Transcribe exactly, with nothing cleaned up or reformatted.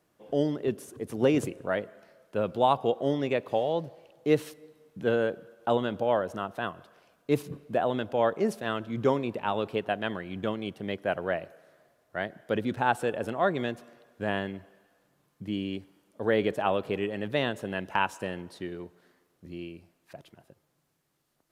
only, it's, it's lazy, right? The block will only get called if the element bar is not found. If the element bar is found, you don't need to allocate that memory. You don't need to make that array, right? But if you pass it as an argument, then the array gets allocated in advance and then passed into the fetch method.